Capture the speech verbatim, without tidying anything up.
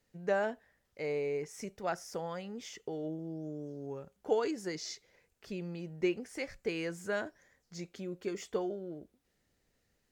é, situações ou coisas que me deem certeza de que o que eu estou